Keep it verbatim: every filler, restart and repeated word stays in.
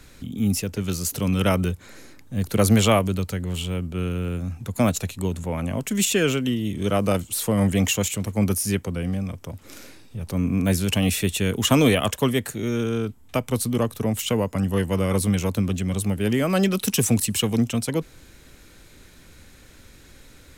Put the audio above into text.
inicjatywy ze strony Rady, która zmierzałaby do tego, żeby dokonać takiego odwołania. Oczywiście, jeżeli Rada swoją większością taką decyzję podejmie, no to ja to najzwyczajniej w świecie uszanuję. Aczkolwiek y, ta procedura, którą wszczęła pani wojewoda, rozumiem, że o tym będziemy rozmawiali, ona nie dotyczy funkcji przewodniczącego.